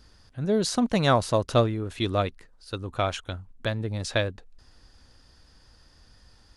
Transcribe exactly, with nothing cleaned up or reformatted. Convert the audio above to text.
"And there is something else I'll tell you if you like," said Lukashka, bending his head.